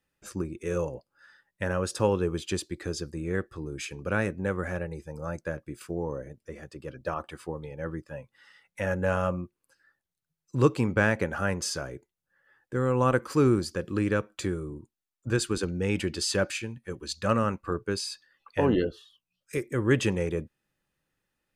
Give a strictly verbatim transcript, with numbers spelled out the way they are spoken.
ill. And I was told it was just because of the air pollution, but I had never had anything like that before. They had to get a doctor for me and everything. And um, looking back in hindsight, there are a lot of clues that lead up to this was a major deception. It was done on purpose. And oh, yes. It originated